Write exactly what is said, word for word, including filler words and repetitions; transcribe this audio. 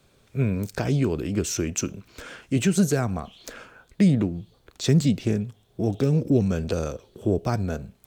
嗯该有的一个水准，也就是这样嘛。例如前几天我跟我们的伙伴们